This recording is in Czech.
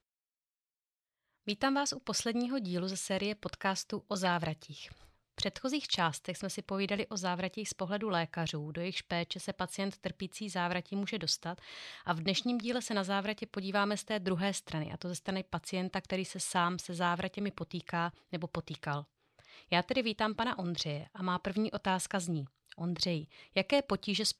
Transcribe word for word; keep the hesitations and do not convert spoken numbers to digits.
Vítám vás u posledního dílu ze série podcastů o závratích. V předchozích částech jsme si povídali o závratích z pohledu lékařů, do jejichž péče se pacient trpící závratí může dostat, a v dnešním díle se na závratě podíváme z té druhé strany, a to ze strany pacienta, který se sám se závratěmi potýká nebo potýkal. Já tedy vítám pana Ondřeje a má první otázka zní: Ondřej, jaké potíže